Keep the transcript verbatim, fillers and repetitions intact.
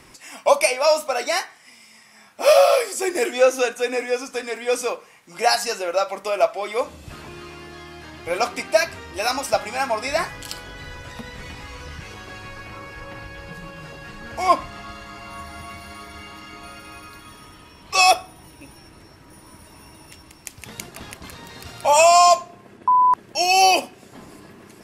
Ok, vamos para allá. Ay, estoy nervioso, estoy nervioso, estoy nervioso. Gracias de verdad por todo el apoyo. Reloj tic-tac, le damos la primera mordida. ¡Oh! ¡Oh! ¡Oh! ¡Oh!